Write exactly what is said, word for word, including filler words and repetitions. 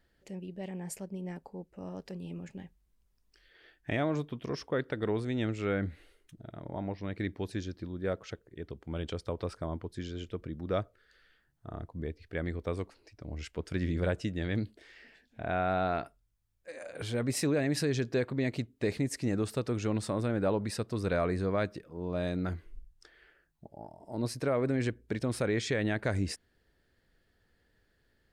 ten výber a následný nákup, to nie je možné. Ja možno to trošku aj tak rozviniem, že mám možno niekedy pocit, že tí ľudia, však je to pomerne častá otázka, mám pocit, že, že to pribúda. A akoby aj tých priamých otázok, ty to môžeš potvrdiť, vyvratiť, neviem. A, že aby si ľudia nemysleli, že to je akoby nejaký technický nedostatok, že ono samozrejme dalo by sa to zrealizovať, len ono si treba uvedomiť, že pritom sa rieši aj nejaká história.